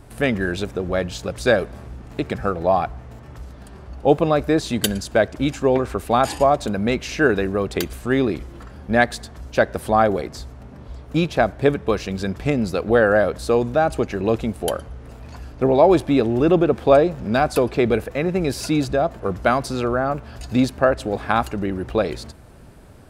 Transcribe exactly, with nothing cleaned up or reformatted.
fingers if the wedge slips out. It can hurt a lot. Open like this, you can inspect each roller for flat spots and to make sure they rotate freely. Next, check the flyweights. Each have pivot bushings and pins that wear out, so that's what you're looking for. There will always be a little bit of play, and that's okay, but if anything is seized up or bounces around, these parts will have to be replaced.